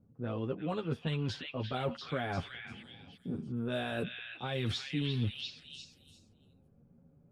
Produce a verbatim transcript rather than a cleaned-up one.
though, that one of the things about craft that I have seen